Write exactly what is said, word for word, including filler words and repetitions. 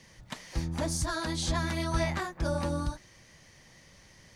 The sun is shining where I go.